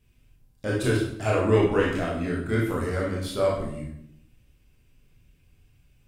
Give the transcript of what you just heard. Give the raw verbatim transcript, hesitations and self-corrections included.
that just had a real breakout year. Good for him and stuff. But you